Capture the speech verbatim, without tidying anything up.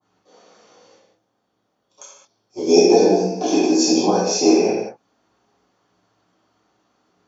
ветреный тридцать седьмая серия.